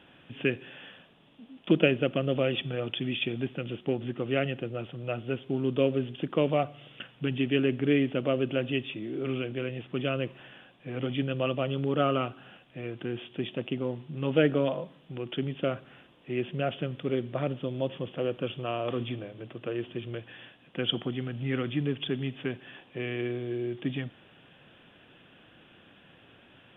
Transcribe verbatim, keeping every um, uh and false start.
Tutaj zaplanowaliśmy oczywiście występ zespołu Bzykowianie, to jest nasz, nasz zespół ludowy z Bzykowa. Będzie wiele gry i zabawy dla dzieci, różne, wiele niespodzianek, rodzinne malowanie murala. To jest coś takiego nowego, bo Trzemica jest miastem, które bardzo mocno stawia też na rodzinę. My tutaj jesteśmy, też obchodzimy Dni Rodziny w Trzemicy, tydzień